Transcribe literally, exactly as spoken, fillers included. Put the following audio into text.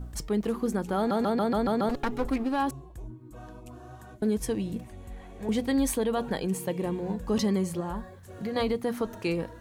aspoň trochu znatelné. A pokud by vás o něco víc, můžete mě sledovat na Instagramu Kořeny zla, kde najdete fotky